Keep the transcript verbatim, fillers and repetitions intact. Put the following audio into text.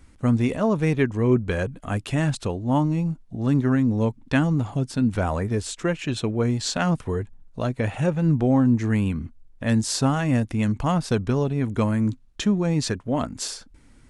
From the elevated roadbed, I cast a longing, lingering look down the Hudson Valley that stretches away southward like a heaven-born dream, and sigh at the impossibility of going two ways at once.